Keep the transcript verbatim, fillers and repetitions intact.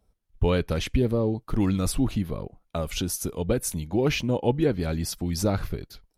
Poeta śpiewał, król nasłuchiwał, a wszyscy obecni głośno objawiali swój zachwyt.